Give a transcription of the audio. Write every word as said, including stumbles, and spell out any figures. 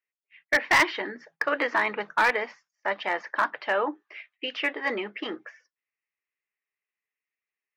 Her fashions, co-designed with artists such as Cocteau, featured the new pinks.